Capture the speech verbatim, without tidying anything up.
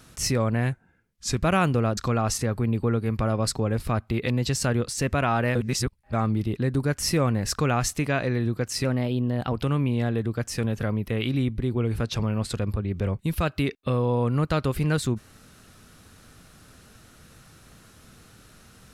separando la scolastica, quindi quello che imparava a scuola. Infatti è necessario separare i due ambiti, l'educazione scolastica e l'educazione in autonomia, l'educazione tramite i libri, quello che facciamo nel nostro tempo libero. Infatti ho notato fin da subito